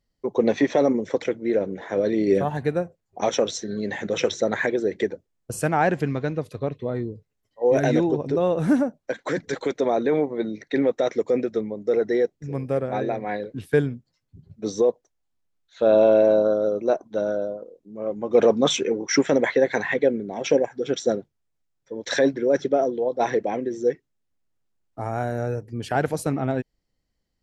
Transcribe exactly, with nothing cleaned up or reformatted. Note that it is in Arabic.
وكنا فيه فعلا من فترة كبيرة، من حوالي صح كده. عشر سنين حداشر سنة حاجة زي كده. بس انا عارف المكان ده، افتكرته، ايوه. هو يا أنا ايوه كنت الله. كنت كنت معلمه بالكلمة بتاعت لوكاندا المنظرة ديت. كانت المنظره، معلقة ايوه. معايا. الفيلم. بالظبط. فلا ده ما ما جربناش. وشوف انا بحكي لك عن حاجه من عشر حداشر سنه، فمتخيل دلوقتي بقى الوضع هيبقى عامل ازاي. آه، مش عارف اصلا انا